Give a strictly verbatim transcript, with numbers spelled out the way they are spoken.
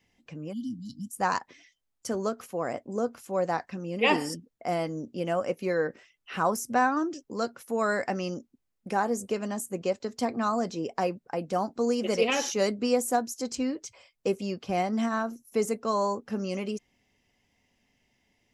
community needs that, to look for it, look for that community. Yes. And, you know, if you're housebound, look for, I mean, God has given us the gift of technology. I, I don't believe yes, that it has. should be a substitute if you can have physical community